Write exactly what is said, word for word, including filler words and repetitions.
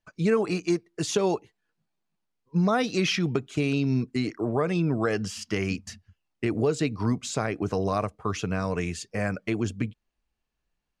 You know, it, it so my issue became it, running Red State. It was a group site with a lot of personalities, and it was beginning